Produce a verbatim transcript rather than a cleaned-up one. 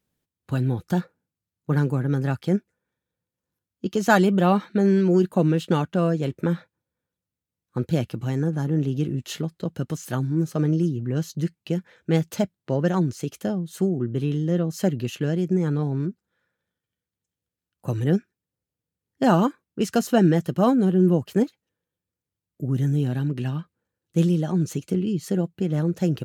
På en måte. Hvordan går det med draken? Ikke særlig bra, men mor kommer snart og hjelper meg. Han peker på henne der hun ligger utslått oppe på stranden som en livløs dukke med et teppe over ansiktet og solbriller og sørgeslør i den ene hånden. Kommer hun? Ja, vi skal svømme etterpå når hun våkner. Ordene gjør ham glad. Det lille ansiktet lyser opp i det han tenker